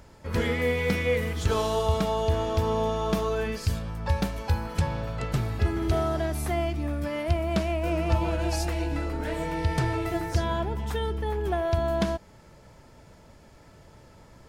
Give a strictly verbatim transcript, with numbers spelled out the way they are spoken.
Rejoice. The Lord our Savior reigns. The Lord our Savior reigns. The God of truth and love.